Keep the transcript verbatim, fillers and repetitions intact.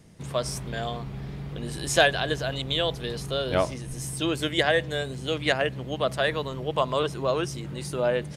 fast mehr. Und es ist halt alles animiert, weißt du? Ja. Das ist so, so wie halt eine, so wie halt ein Roboter Tiger oder ein Roboter Maus aussieht. Nicht so halt